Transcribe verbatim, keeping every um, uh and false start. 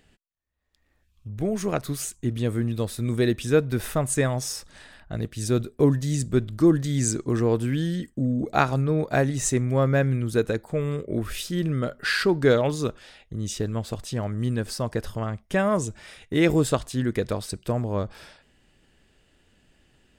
Bonjour à tous et bienvenue dans ce nouvel épisode de fin de séance. Un épisode oldies but goldies aujourd'hui où Arnaud, Alice et moi-même nous attaquons au film Showgirls, initialement sorti en dix-neuf cent quatre-vingt-quinze et ressorti le quatorze septembre